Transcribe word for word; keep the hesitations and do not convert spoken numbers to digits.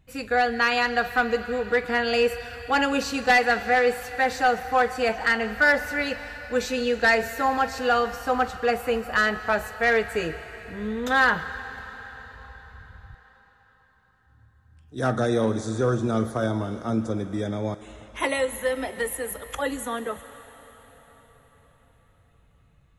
It's your girl Nyanda from the group Brick and Lace. Want to wish you guys a very special fortieth anniversary. Wishing you guys so much love, so much blessings and prosperity. Mwah. Yaga yo, this is the original fireman Anthony B and I want. Hello Zim, this is Olizondo.